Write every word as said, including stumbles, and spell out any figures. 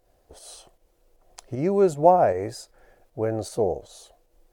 He who is wise wins souls.